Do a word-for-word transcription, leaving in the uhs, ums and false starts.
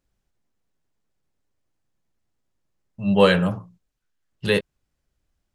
Bueno, le,